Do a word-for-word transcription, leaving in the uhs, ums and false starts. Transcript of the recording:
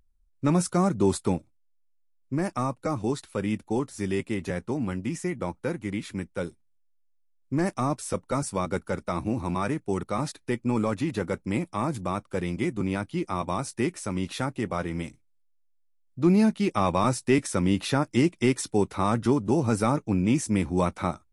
नमस्कार दोस्तों, मैं आपका होस्ट फरीदकोट जिले के जैतो मंडी से डॉक्टर गिरीश मित्तल। मैं आप सबका स्वागत करता हूं हमारे पॉडकास्ट टेक्नोलॉजी जगत में। आज बात करेंगे दुनिया की आवाज टेक समीक्षा के बारे में। दुनिया की आवाज टेक समीक्षा एक एक्सपो था जो दो हज़ार उन्नीस में हुआ था।